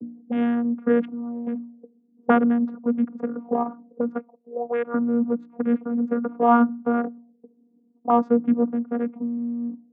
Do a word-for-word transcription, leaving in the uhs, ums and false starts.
and traditionally, sediment would be considered flat, but the cool later moved was traditionally considered flat, but also people think that it can